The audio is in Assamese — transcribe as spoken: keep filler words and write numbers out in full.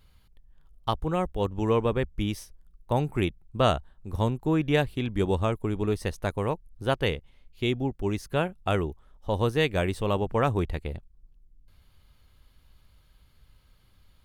আপোনাৰ পথবোৰৰ বাবে পিচ, কংক্ৰিট বা ঘনকৈ দিয়া শিল ব্যৱহাৰ কৰিবলৈ চেষ্টা কৰক যাতে সেইবোৰ পৰিষ্কাৰ আৰু সহজে গাড়ী চলাব পৰা হৈ থাকে।